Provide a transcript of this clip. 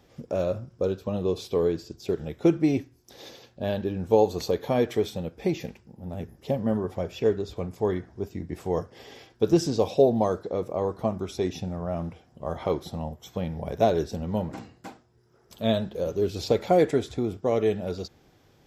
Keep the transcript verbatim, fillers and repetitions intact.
uh, but it's one of those stories that certainly could be, and it involves a psychiatrist and a patient. And I can't remember if I've shared this one for you with you before, but this is a hallmark of our conversation around our house, and I'll explain why that is in a moment. And uh, there's a psychiatrist who was brought in as a